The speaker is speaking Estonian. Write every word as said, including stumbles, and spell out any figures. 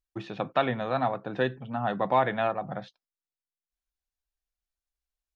busse saab Tallinna tänavatel sõitmas näha juba paari nädala pärast.